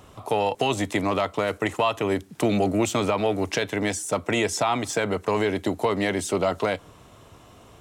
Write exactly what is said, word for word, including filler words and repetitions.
Ako pozitivno dakle, prihvatili tu mogućnost da mogu četiri mjeseca prije sami sebe provjeriti u kojoj mjeri su dakle,